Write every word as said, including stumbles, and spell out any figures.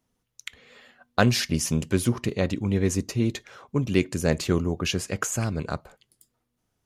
Anschließend besuchte er die Universität und legte sein theologisches Examen ab.